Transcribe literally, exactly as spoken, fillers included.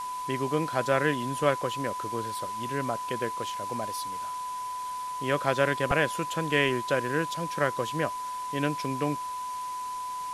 미국은 가자를 인수할 것이며 그곳에서 일을 맡게 될 것이라고 말했습니다. 이어 가자를 개발해 수천 개의 일자리를 창출할 것이며 이는 중동